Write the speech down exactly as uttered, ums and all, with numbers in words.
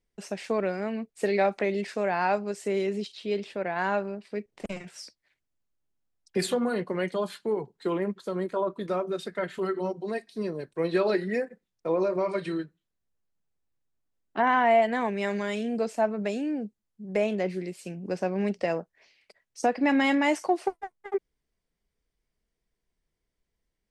só chorando. Você ligava pra ele, ele chorava. Você existia, ele chorava. Foi tenso. E sua mãe, como é que ela ficou? Porque eu lembro também que ela cuidava dessa cachorra igual uma bonequinha, né? Pra onde ela ia, ela levava a Julie. Ah, é, não, minha mãe gostava bem, bem da Júlia, sim, gostava muito dela. Só que minha mãe é mais confortável